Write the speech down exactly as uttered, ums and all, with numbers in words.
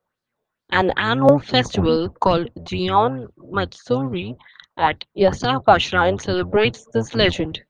An annual festival called Gion Matsuri at Yasaka Shrine celebrates this legend.